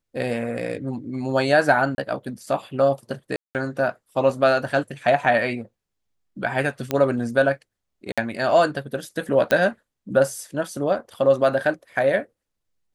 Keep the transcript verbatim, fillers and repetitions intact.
آآ م مميزة عندك أو كده صح؟ اللي هو فترة إن أنت خلاص بقى دخلت الحياة حقيقية، بقى حياة الطفولة بالنسبة لك يعني آه أنت كنت لسه طفل وقتها، بس في نفس الوقت خلاص بقى دخلت حياة